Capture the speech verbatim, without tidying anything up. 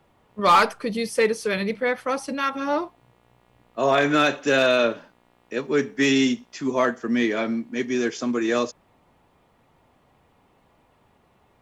Rod, could you say the Serenity Prayer for us in Navajo? Oh, I'm not, uh, it would be too hard for me. I'm, maybe there's somebody else.